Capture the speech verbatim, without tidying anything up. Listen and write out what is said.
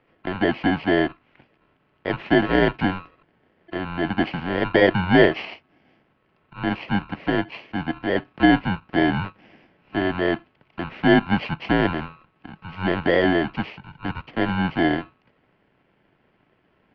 and that says, uh, I'm Fred Hampton, and uh, the guy says, I'm Bobby Ross. Minister of Defense for the Black Panther Party, and, uh, and Fred Richard Salmon, he's a young guy, uh, just maybe twenty years old.